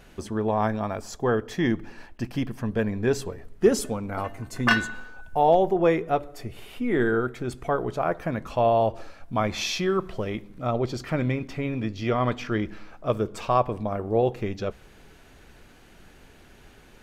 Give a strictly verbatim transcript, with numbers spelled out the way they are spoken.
was relying on a square tube to keep it from bending this way. This one now continues all the way up to here, to this part which I kind of call my shear plate, uh, which is kind of maintaining the geometry of the top of my roll cage up.